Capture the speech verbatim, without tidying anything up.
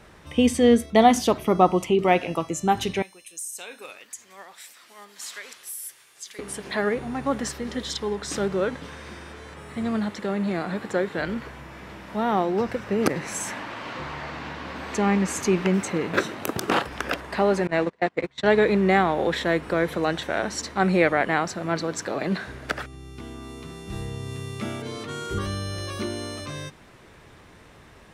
pieces. Then I stopped for a bubble tea break and got this matcha drink, which was so good. And we're off. We're on the streets. Streets of Paris. Oh my god, this vintage store looks so good. I think I'm gonna have to go in here. I hope it's open. Wow, look at this. Dynasty vintage. Colours in there look epic. Should I go in now or should I go for lunch first? I'm here right now, so I might as well just go in.